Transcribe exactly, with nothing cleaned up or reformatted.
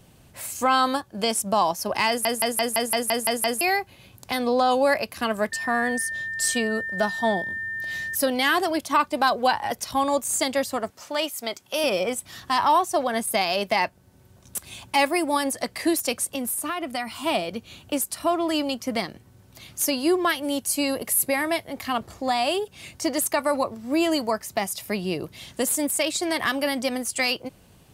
from this ball. So as, as, as, as, as, as, as, as here and lower, it kind of returns to the home. So now that we've talked about what a tonal center sort of placement is, I also want to say that everyone's acoustics inside of their head is totally unique to them. So you might need to experiment and kind of play to discover what really works best for you. The sensation that I'm going to demonstrate